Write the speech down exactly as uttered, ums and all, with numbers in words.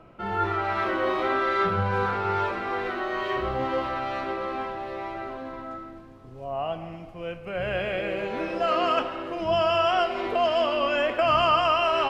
Quanto è bella, quanto è cara,